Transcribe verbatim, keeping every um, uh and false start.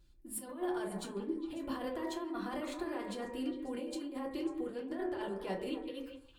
जवळ अर्जुन हे भारताच्या महाराष्ट्र राज्यातील पुणे जिल्ह्यातील पुरंदर तालुक्यातील एक